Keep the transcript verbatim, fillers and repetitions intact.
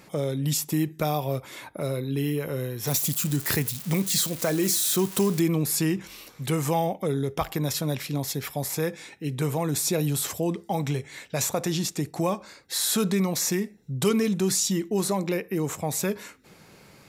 euh, listés par euh, les euh, instituts de crédit. Donc ils sont allés s'auto-dénoncer devant euh, le parquet national financier français et devant le Serious Fraud anglais. La stratégie, c'était quoi? Se dénoncer, donner le dossier aux Anglais et aux Français